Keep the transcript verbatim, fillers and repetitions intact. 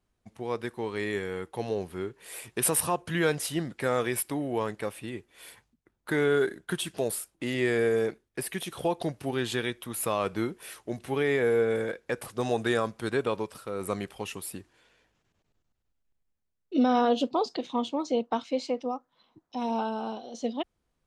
On pourra décorer euh, comme on veut. Et ça sera plus intime qu'un resto ou un café. Que, que tu penses? Et euh, est-ce que tu crois qu'on pourrait gérer tout ça à deux? On pourrait euh, être demandé un peu d'aide à d'autres euh, amis proches aussi. Bah, je pense que franchement, c'est parfait chez toi. Euh, c'est vrai.